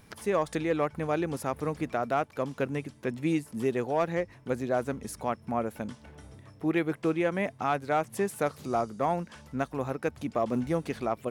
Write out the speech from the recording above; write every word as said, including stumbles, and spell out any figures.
से ऑस्ट्रेलिया लौटने वाले मुसाफिरों की तादाद कम करने की तजवीज़ ज़ेर गौर है वज़ीर-ए-आज़म स्कॉट मॉरिसन। पूरे विक्टोरिया में आज रात से सख्त लॉकडाउन, नक़्ल व हरकत की पाबंदियों की खिलाफ